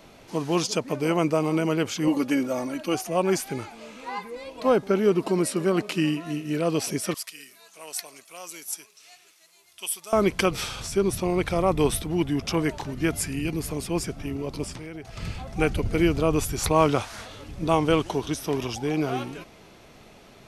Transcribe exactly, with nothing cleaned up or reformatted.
Od Božića pa do Jevandana nema ljepših u godini dana i to je stvarno istina. To je period u kome su veliki i radosni srpski pravoslavni praznici. To su dani kad se jednostavno neka radost budi u čovjeku, u djeci i jednostavno se osjeti u atmosferi da je to period radosti, slavlja, dan velikog Hristovog rođenja.